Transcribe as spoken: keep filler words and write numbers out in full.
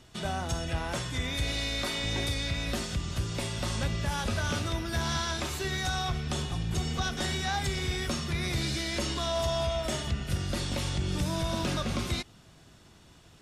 natin. Nagtatanong lang sa'yo, ako pa kaya'y ibigin mo? Kung maputi